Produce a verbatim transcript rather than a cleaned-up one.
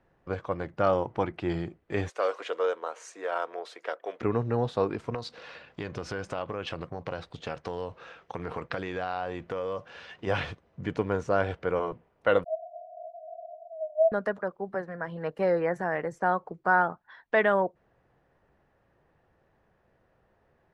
desconectado porque he estado escuchando demasiada música. Compré unos nuevos audífonos y entonces estaba aprovechando como para escuchar todo con mejor calidad y todo. Y ay, vi tus mensajes, pero perdón. No te preocupes, me imaginé que debías haber estado ocupado, pero